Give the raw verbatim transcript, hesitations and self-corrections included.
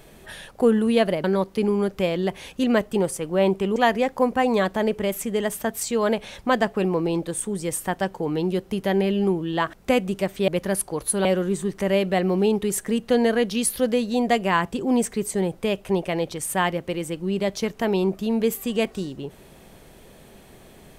Con lui avrebbe la notte in un hotel. Il mattino seguente lui l'ha riaccompagnata nei pressi della stazione, ma da quel momento Susie è stata come inghiottita nel nulla. Teddy Cafiero ebbe trascorso l'aereo risulterebbe al momento iscritto nel registro degli indagati, un'iscrizione tecnica necessaria per eseguire accertamenti investigativi.